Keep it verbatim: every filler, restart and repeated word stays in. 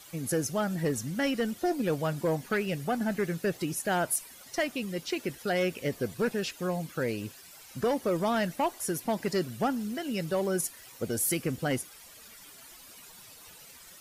Sainz has won his maiden Formula One Grand Prix in one hundred fifty starts, taking the checkered flag at the British Grand Prix. Golfer Ryan Fox has pocketed one million dollars with a second place